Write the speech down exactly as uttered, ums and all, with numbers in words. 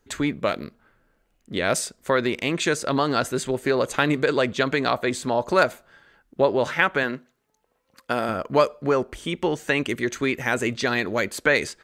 tweet button. Yes, for the anxious among us, this will feel a tiny bit like jumping off a small cliff. What will happen, uh, what will people think if your tweet has a giant white space?